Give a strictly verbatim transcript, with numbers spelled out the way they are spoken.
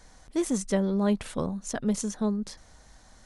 "This is delightful," said Missus Hunt.